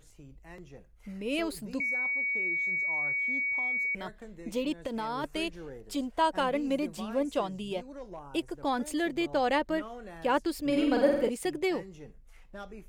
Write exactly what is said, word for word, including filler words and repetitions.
ਮੈਂ ਉਸ ਜਿਹੜੀ ਤਣਾਅ ਤੇ चिंता कारण मेरे जीवन च औंदी ऐ। इक काउंसलर दे तौरा पर क्या तुस मेरी मदद करी सकदे ओ?